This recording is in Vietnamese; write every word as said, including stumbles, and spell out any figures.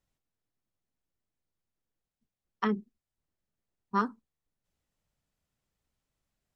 À, hả?